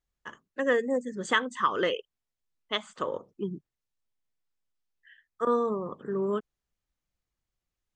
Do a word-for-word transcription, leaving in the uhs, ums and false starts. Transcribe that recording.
啊，那个那个是什么香草类？pesto，嗯，哦，罗